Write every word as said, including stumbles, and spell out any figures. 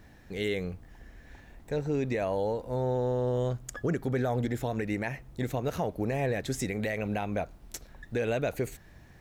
เองก็คือเดี๋ยวโอ้เดี๋ยวกูไปลองยูนิฟอร์มเลยดีไหมยูนิฟอร์มต้องเข้ากูแน่เลยชุดสีแดงๆดำๆแบบเดินแล้วแบบ